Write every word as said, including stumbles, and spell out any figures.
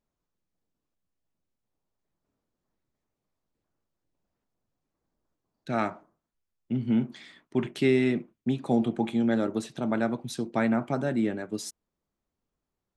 Tá. Uhum. Porque me conta um pouquinho melhor, você trabalhava com seu pai na padaria, né, você